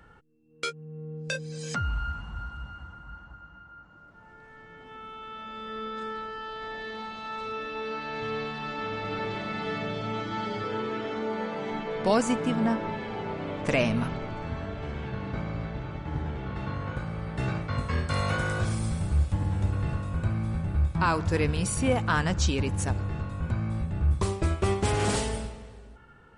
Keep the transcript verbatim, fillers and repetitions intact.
Pozitivna trema. Autor emisije Ana Ćirica.